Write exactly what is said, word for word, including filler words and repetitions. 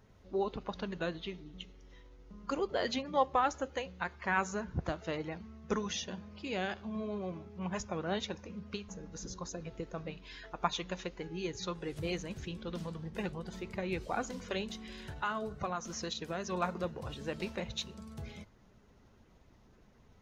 outra oportunidade de vídeo. Grudadinho no pasta tem a Casa da Velha Bruxa, que é um, um restaurante, ele tem pizza, vocês conseguem ter também a parte de cafeteria, sobremesa, enfim, todo mundo me pergunta, fica aí quase em frente ao Palácio dos Festivais ou Largo da Borges, é bem pertinho.